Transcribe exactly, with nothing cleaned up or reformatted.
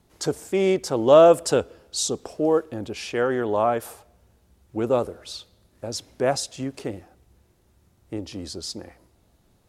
to feed, to love, to support, and to share your life with others as best you can. In Jesus' name.